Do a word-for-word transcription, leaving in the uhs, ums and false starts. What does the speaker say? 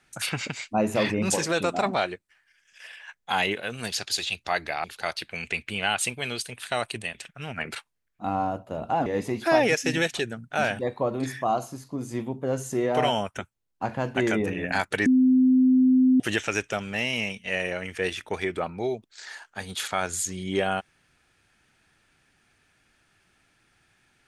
Mas alguém Não sei se pode vai dar tirar. trabalho. Aí, eu não lembro se a pessoa tinha que pagar, ficar tipo um tempinho, ah, cinco minutos tem que ficar aqui dentro. Eu não lembro. Ah, tá. Ah, e aí a gente faz, É, ia ser divertido. a gente É, decora um espaço exclusivo para ser a, pronto. a A cadeia, cadeia. né? A prisão podia fazer também, é, ao invés de Correio do Amor, a gente fazia